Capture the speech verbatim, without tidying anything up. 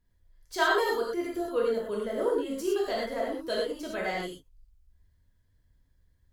చాలా ఒత్తిడితో కూడిన పుండ్లలో నిర్జీవ కణజాలం తొలగించబడాలి.